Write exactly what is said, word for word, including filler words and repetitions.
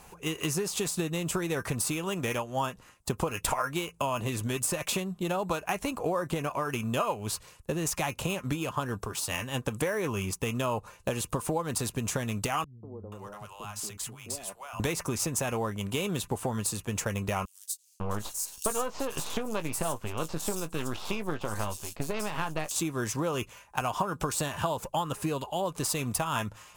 is this just an injury they're concealing? They don't want to put a target on his midsection, you know? But I think Oregon already knows that this guy can't be one hundred percent. At the very least, they know that his performance has been trending downward over the last six weeks as well. Basically, since that Oregon game, his performance has been trending downward. But let's assume that he's healthy. Let's assume that the receivers are healthy, because they haven't had that receivers really at one hundred percent health on the field all at the same time.